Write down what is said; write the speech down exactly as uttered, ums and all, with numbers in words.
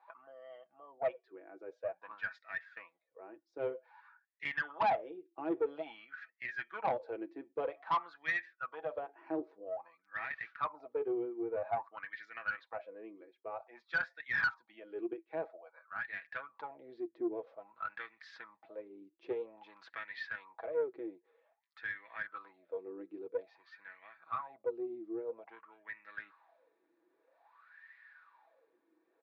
more more weight to it, as I said, than just I think, right? So in a way, I believe is a good alternative, but it comes with a bit of a health warning, right? It comes a bit of, with a health warning, which is another expression in English, but it's just that you have to be a little bit careful with it, right? Yeah, don't don't use it too often, and don't simply change in Spanish saying creo que to I believe on a regular basis. You know, I, I believe Real Madrid will win the league.